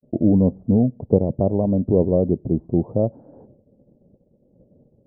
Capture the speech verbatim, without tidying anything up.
únosnú, ktorá parlamentu a vláde prislúcha,